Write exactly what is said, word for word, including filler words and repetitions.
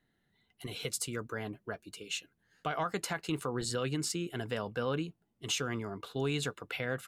and it hits to your brand reputation. By architecting for resiliency and availability, ensuring your employees are prepared